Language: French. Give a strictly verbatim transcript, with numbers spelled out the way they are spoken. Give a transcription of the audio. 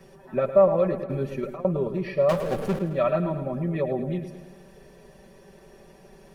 La parole est à Monsieur Arnaud Richard, pour soutenir l'amendement numéro mille.